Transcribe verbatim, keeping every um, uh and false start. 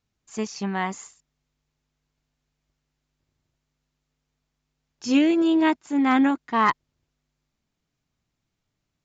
接します。じゅうにがつなのか